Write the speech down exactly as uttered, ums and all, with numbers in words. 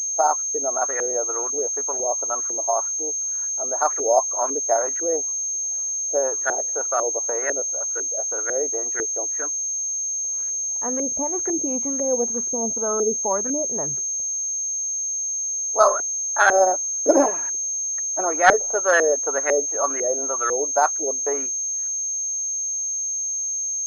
passing on that area of the road. We have people walking in from the hostel, and they have to walk on the carriageway to, to access Ballybofey, and it's, it's, a, it's a very dangerous junction. And there's kind of confusion there with responsibility for the maintenance. Well, uh, in regards to the to the hedge on the island of the road, that would be